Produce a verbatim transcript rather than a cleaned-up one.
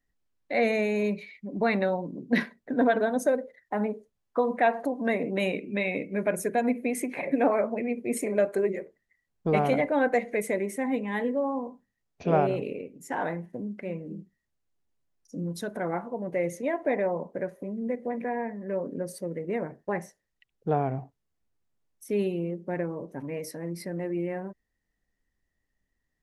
Eh, bueno, la verdad no sé, a mí con cactus me, me, me, me pareció tan difícil que lo veo muy difícil lo tuyo. Es que ya Claro, cuando te especializas en algo, claro. eh, sabes, como que es mucho trabajo, como te decía, pero, pero a fin de cuentas lo, lo sobrellevas, pues. Claro. Sí, pero también eso, edición de video